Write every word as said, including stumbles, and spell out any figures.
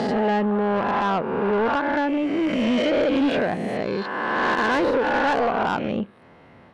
learn more about your background and interests. I thought quite a lot about me.